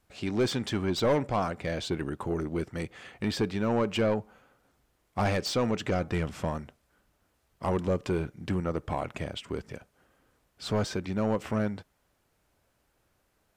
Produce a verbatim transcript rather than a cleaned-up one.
He listened to his own podcast that he recorded with me, and he said, you know what, Joe? I had so much goddamn fun. I would love to do another podcast with you. So I said, you know what, friend?